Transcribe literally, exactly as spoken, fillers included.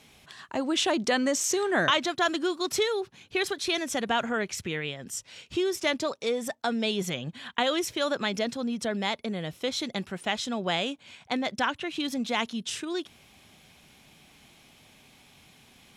I wish I'd done this sooner. I jumped on the Google too. Here's what Shannon said about her experience. Hughes Dental is amazing. I always feel that my dental needs are met in an efficient and professional way, and that Doctor Hughes and Jackie truly